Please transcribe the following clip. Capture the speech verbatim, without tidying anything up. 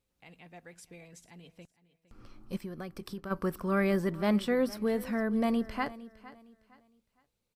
I've ever experienced anything. If you would like to keep up with Gloria's adventures with her many pets,